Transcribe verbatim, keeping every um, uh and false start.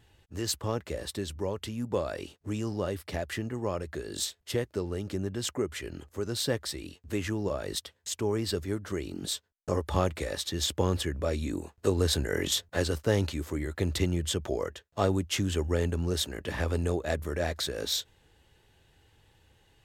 This podcast is brought to you by Real Life Captioned Eroticas. Check the link in the description for the sexy, visualized stories of your dreams. Our podcast is sponsored by you, the listeners. As a thank you for your continued support, I would choose a random listener to have a no advert access.